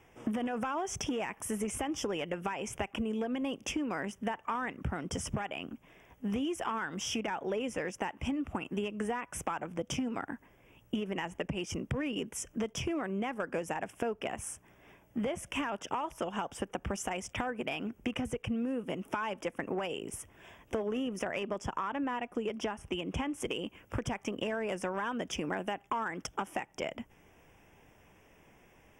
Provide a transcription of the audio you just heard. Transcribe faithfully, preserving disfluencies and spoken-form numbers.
The Novalis T X is essentially a device that can eliminate tumors that aren't prone to spreading. These arms shoot out lasers that pinpoint the exact spot of the tumor. Even as the patient breathes, the tumor never goes out of focus. This couch also helps with the precise targeting because it can move in five different ways. The leaves are able to automatically adjust the intensity, protecting areas around the tumor that aren't affected.